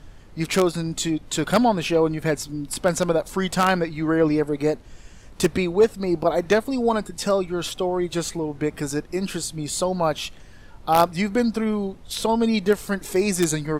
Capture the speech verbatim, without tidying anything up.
you've chosen to, to come on the show, and you've had some spend some of that free time that you rarely ever get to be with me. But I definitely wanted to tell your story just a little bit because it interests me so much. Uh, you've been through so many different phases in your